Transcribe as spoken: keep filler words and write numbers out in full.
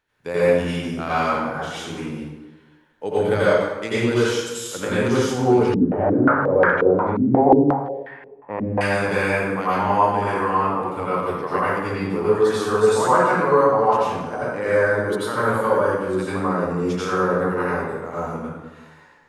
Then he um, actually opened up English, an English school, and then my mom later on opened up a driving and delivery service. So I kind of grew up watching that, and it was kind of felt like it was in my nature. I never had um,